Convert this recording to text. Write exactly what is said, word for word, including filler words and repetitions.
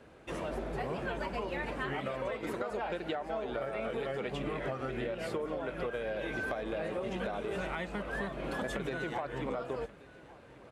In questo caso perdiamo il, il lettore C D, quindi è solo un lettore di file digitali. È presente infatti una doppia